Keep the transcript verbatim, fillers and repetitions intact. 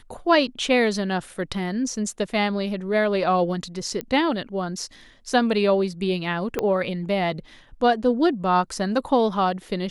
quite chairs enough for ten, since the family had rarely all wanted to sit down at once, somebody always being out or in bed, but the wood box and the coal hod finished